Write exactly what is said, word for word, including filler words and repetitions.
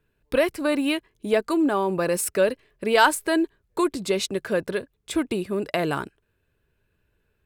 پرٛٮ۪تھ ؤرۍ یکم نومبرس کٔر ریاستن کُٹ جشنہٕ خٲطرٕ چھُٹی ہُنٛد اعلان۔